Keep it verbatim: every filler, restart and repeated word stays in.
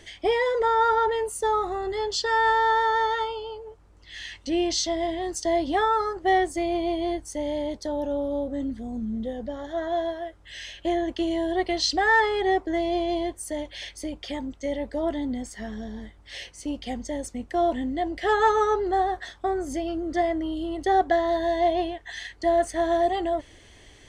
immer im Sonnenschein. Die schönste Jungfer sitzt dort oben wunderbar. Illgier geschmeide Blitze, sie kämmt ihr goldenes Haar. Sie kämmt es mit goldenem Kammer und singt ein Lied dabei. Das Haar noch